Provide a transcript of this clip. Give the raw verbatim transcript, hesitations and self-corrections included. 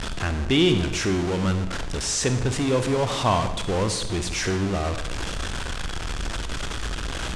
and being a true woman, the sympathy of your heart was with true love.